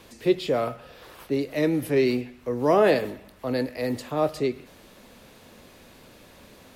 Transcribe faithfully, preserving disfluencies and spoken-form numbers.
Picture the M V Orion on an Antarctic